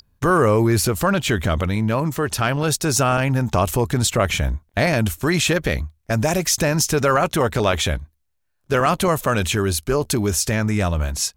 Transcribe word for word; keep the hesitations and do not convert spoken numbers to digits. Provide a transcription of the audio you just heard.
Burrow is a furniture company known for timeless design and thoughtful construction, and free shipping, and that extends to their outdoor collection. Their outdoor furniture is built to withstand the elements,